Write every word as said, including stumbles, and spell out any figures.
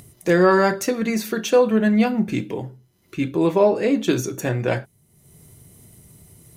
There are activities for children and young people. People of all ages attend activities.